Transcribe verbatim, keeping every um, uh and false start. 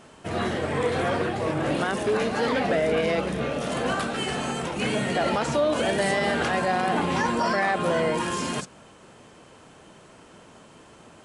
My food's in the bag. I got mussels and then I got crab legs.